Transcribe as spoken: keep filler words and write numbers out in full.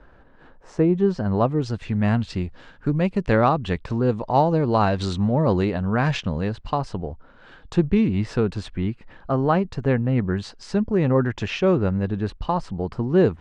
Sages and lovers of humanity who make it their object to live all their lives as morally and rationally as possible, to be, so to speak, a light to their neighbors simply in order to show them that it is possible to live